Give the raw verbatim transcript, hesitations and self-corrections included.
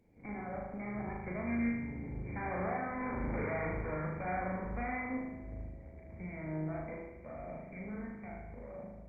And that is the humor casserole.